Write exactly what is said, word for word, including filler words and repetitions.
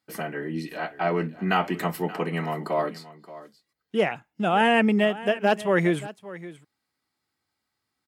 defender. He's, I, I would not be comfortable putting him on guards. Yeah, no, I mean that, that that's where he was.